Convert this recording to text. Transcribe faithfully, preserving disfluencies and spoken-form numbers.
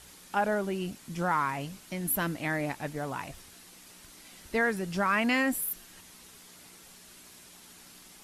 utterly dry in some area of your life. There is a dryness